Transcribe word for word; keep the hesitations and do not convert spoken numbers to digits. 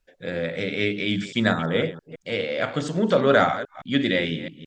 eh, e, e- e il finale. E a questo punto, allora, io direi.